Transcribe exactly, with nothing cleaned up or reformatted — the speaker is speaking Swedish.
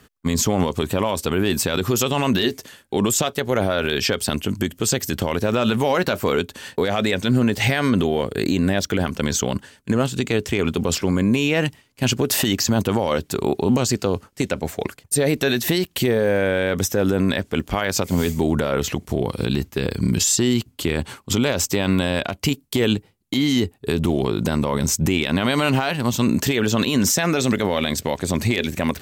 Min son var på ett kalas där bredvid, så jag hade skjutsat honom dit. Och då satt jag på det här köpcentrum byggt på sextiotalet. Jag hade aldrig varit där förut. Och jag hade egentligen hunnit hem då innan jag skulle hämta min son. Men ibland så tycker jag det är trevligt att bara slå mig ner, kanske på ett fik som jag inte varit, och, och bara sitta och titta på folk. Så jag hittade ett fik, jag beställde en äppelpaj, jag satt mig vid ett bord där och slog på lite musik. Och så läste jag en artikel i då den dagens D N. Jag menar den här, det var en sån trevlig sån insändare som brukar vara längst bak, ett sånt heligt gammalt